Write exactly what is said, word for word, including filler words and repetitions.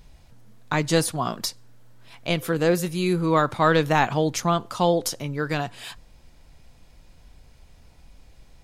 I just won't. And for those of you who are part of that whole Trump cult and you're going to,